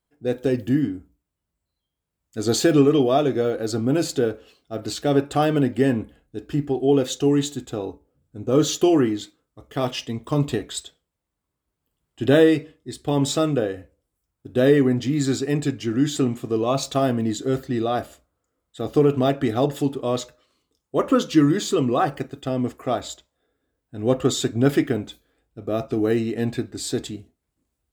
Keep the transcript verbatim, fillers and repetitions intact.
that they do. As I said a little while ago, as a minister, I've discovered time and again that people all have stories to tell, and those stories are couched in context. Today is Palm Sunday, the day when Jesus entered Jerusalem for the last time in his earthly life. So I thought it might be helpful to ask, what was Jerusalem like at the time of Christ? And what was significant about the way he entered the city?